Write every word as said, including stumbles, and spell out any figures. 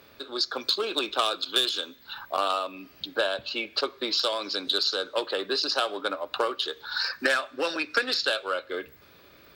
It was completely Todd's vision um, that he took these songs and just said, okay, this is how we're going to approach it. Now, when we finished that record,